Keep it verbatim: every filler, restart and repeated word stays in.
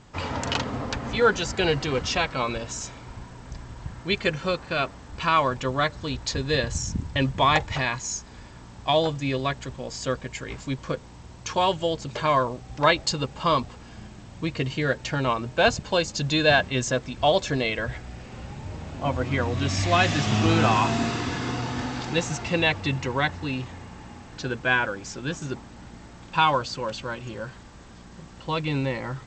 If you were just going to do a check on this, we could hook up power directly to this and bypass all of the electrical circuitry. If we put twelve volts of power right to the pump, we could hear it turn on. The best place to do that is at the alternator over here. We'll just slide this boot off. And this is connected directly to the battery. So this is a power source right here. Plug in there.